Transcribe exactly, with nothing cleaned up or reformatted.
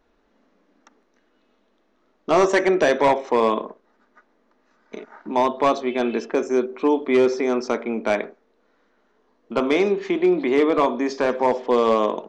Now the second type of uh, mouth parts we can discuss is the true piercing and sucking type. The main feeding behavior of this type of uh,